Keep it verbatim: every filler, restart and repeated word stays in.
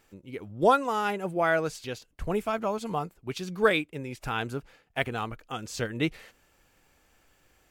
You get one line of wireless, just twenty-five dollars a month, which is great in these times of economic uncertainty.